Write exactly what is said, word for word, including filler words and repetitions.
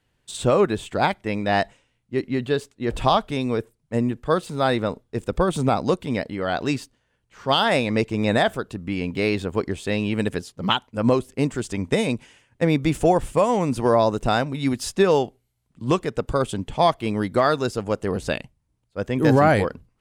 so distracting that you, you're just you're talking with, and the person's not even, if the person's not looking at you, or at least trying and making an effort to be engaged of what you're saying, even if it's the, mo- the most interesting thing. I mean, before phones were all the time, you would still look at the person talking regardless of what they were saying. So I think that's right. important.